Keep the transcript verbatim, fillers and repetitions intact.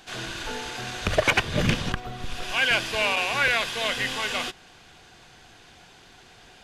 Olha só, olha só que coisa